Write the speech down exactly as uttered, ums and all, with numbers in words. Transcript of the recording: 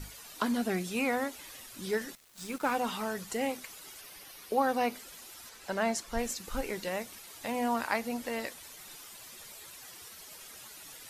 another year, you're, you got a hard dick, or like a nice place to put your dick. And you know what, I think that